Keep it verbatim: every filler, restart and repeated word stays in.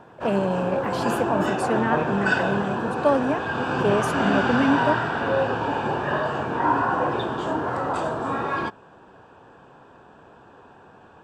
Eh, allí se confecciona una cadena de custodia, que es un documento